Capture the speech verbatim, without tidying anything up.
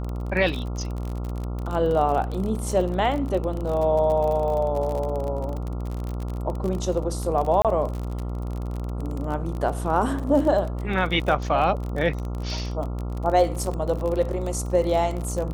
realizzi? Allora, inizialmente quando ho cominciato questo lavoro, quindi una vita fa, Una vita fa, eh. vabbè, insomma, dopo le prime esperienze un